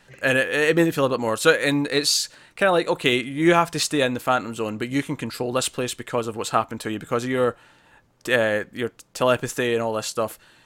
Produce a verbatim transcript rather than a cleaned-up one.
And it, it made me feel a bit more. So, and it's kind of like, okay, you have to stay in the Phantom Zone, but you can control this place because of what's happened to you, because of your uh, your telepathy and all this stuff.